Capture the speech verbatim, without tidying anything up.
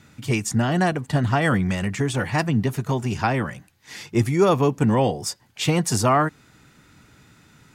indicates nine out of ten hiring managers are having difficulty hiring. If you have open roles, chances are